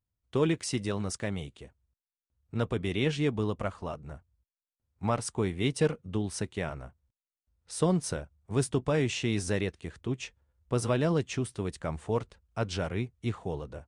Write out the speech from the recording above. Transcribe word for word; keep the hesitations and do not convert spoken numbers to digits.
Толик сидел на скамейке. На побережье было прохладно. Морской ветер дул с океана. Солнце, выступающее из-за редких туч, позволяло чувствовать комфорт от жары и холода.